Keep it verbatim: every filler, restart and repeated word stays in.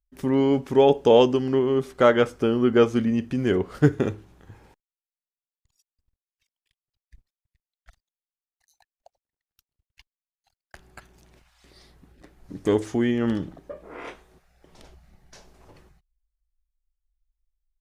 pro, pro autódromo ficar gastando gasolina e pneu. Então eu fui. hum,